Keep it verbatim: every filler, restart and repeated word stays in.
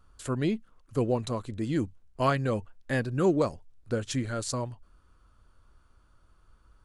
For me, the one talking to you, I know and know well that she has some